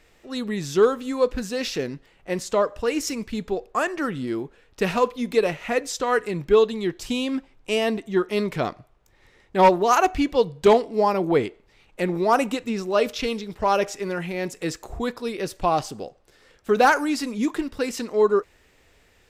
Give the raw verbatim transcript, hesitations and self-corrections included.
reserve you a position and start placing people under you to help you get a head start in building your team and your income. Now, a lot of people don't want to wait and want to get these life-changing products in their hands as quickly as possible. For that reason, you can place an order